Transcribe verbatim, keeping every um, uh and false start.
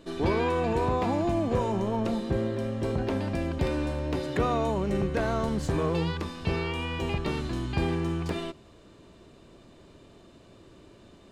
Whoa, whoa, whoa. It's going down slow.